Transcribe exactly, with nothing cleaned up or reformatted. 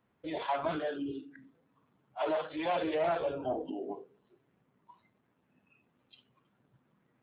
حملني على اختيار هذا الموضوع.